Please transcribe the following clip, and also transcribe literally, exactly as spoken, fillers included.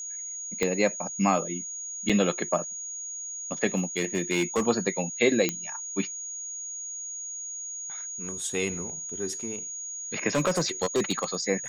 me quedaría pasmado ahí, viendo lo que pasa. No sé, como que se te- el cuerpo se te congela y ya, fuiste. No sé, ¿no? Pero es que, Es que son casos hipotéticos, o sea,